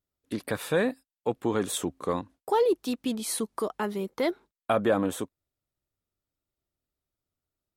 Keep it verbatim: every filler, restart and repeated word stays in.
Il caffè oppure il succo? Quali tipi di succo avete? Abbiamo il succo